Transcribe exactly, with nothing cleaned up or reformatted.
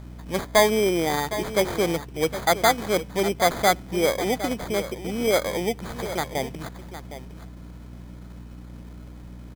мостовые истощенных почв, а также при посадке луковичных и лука с чесноком.